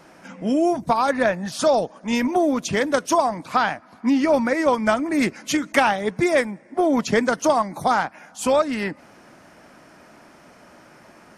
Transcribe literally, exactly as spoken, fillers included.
无法忍受你目前的状态，你又没有能力去改变目前的状况，所以